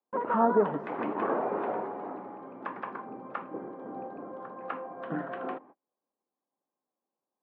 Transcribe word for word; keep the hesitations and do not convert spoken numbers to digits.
파괴했습니다.